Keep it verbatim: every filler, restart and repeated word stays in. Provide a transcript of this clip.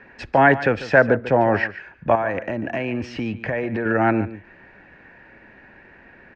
spite of sabotage by an A N C cadre-run